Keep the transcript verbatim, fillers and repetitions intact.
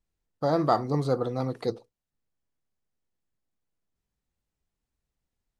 فاهم، بعمل لهم زي برنامج كده.